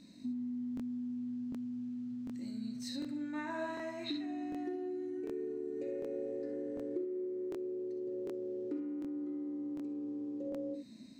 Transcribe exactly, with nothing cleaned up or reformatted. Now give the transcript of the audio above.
Then you took my hand,